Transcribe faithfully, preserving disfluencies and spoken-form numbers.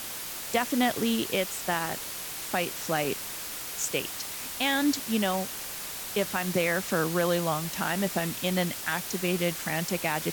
definitely it's that fight flight state. And, you know, if I'm there for a really long time, if I'm in an activated, frantic, agitated